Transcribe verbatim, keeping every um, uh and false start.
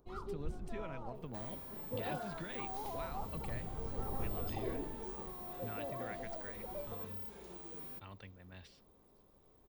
to listen to, and I love them all. Yeah. This is great. Wow. Okay. We love to hear it. No, I think the record's great. Um, I don't think they miss.